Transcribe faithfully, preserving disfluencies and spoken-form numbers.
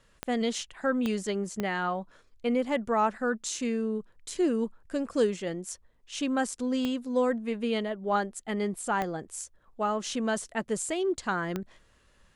finished her musings now, and it had brought her to two conclusions. She must leave Lord Vivian at once and in silence, while she must at the same time